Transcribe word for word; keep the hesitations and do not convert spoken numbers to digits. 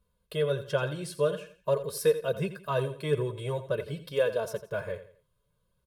केवल चालीस वर्ष और उससे अधिक आयु के रोगियों पर ही किया जा सकता है।